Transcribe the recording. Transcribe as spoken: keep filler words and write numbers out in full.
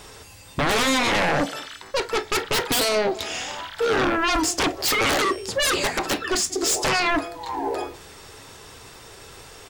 One step too late. We have the crystal star.